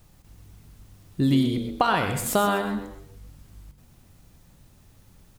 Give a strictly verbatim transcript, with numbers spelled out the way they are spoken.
礼拜三。